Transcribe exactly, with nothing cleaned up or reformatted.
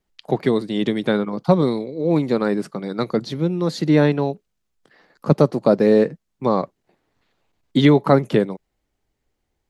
故郷にいるみたいなのが多分多いんじゃないですかね。なんか自分の知り合いの方とかで、まあ、医療関係の